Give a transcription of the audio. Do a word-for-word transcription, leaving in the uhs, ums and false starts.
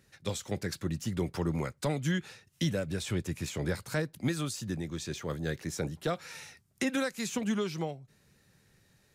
Dans ce contexte politique donc pour le moins tendu, il a bien sûr été question des retraites, mais aussi des négociations à venir avec les syndicats et de la question du logement.